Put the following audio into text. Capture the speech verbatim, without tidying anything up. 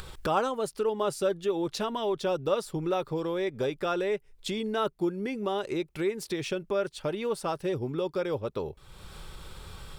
કાળા વસ્ત્રોમાં સજ્જ ઓછામાં ઓછા દસ હુમલાખોરોએ ગઈકાલે ચીનના કુનમિંગમાં એક ટ્રેન સ્ટેશન પર છરીઓ સાથે હુમલો કર્યો હતો.